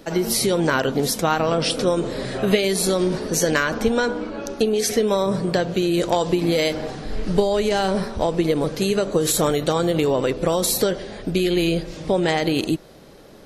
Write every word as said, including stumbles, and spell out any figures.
tradicijom, narodnim stvaralaštvom, vezom, zanatima i mislimo da bi obilje boja, obilje motiva koje su oni doneli u ovaj prostor bili po meri i